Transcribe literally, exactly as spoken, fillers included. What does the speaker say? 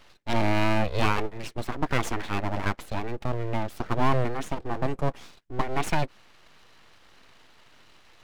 آه يعني مش بيصاحبك عشان حاجة، بالعكس يعني انتوا الصحوبية اللي نشأت ما بينكوا نشأت